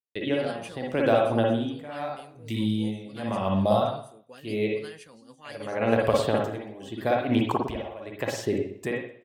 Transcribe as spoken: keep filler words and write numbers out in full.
E io nasco sempre da un'amica di mia mamma che era una grande appassionata di musica e mi copiava le cassette